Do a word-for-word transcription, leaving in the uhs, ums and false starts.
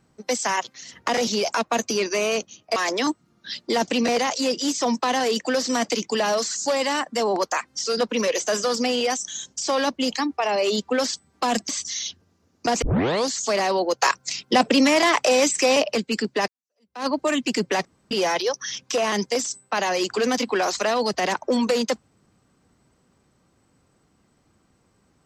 empezar a regir a partir de año. La primera, y, y son para vehículos matriculados fuera de Bogotá. Eso es lo primero. Estas dos medidas solo aplican para vehículos partes matriculados fuera de Bogotá. La primera es que el pico y placa, el pago por el pico y placa solidario, que antes para vehículos matriculados fuera de Bogotá era un veinte por ciento